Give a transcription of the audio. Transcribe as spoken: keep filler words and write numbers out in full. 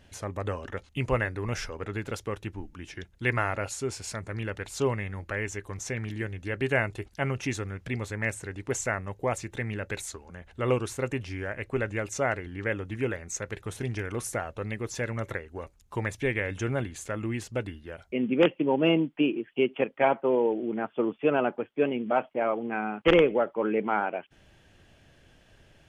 Salvador, imponendo uno sciopero dei trasporti pubblici. Le Maras, sessantamila persone in un paese con sei milioni di abitanti, hanno ucciso nel primo semestre di quest'anno quasi tremila persone. La loro strategia è quella di alzare il livello di violenza per costringere lo Stato a negoziare una tregua, come spiega il giornalista Luis Badilla. In diversi momenti si è cercato una soluzione alla questione in base a una tregua con le Maras.